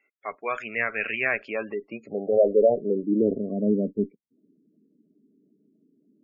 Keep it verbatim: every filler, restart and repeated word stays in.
Papua Ginea Berria ekialdetik mendebaldera mendilerro garai batek.